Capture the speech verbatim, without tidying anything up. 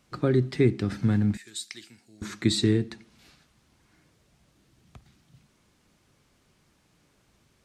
Qualität auf meinem fürstlichen Hof gesät.